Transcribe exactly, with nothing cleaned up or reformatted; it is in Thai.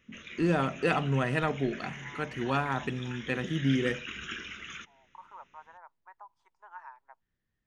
เอื้อเอื้ออำนวยให้เราปลูกอ่ะก็ถือว่าเป็นเป็นอะไรที่ดีเลยโอ้ก็คือแบบเราจะได้แบบไม่ต้องคิดเรื่องอาหารแบบ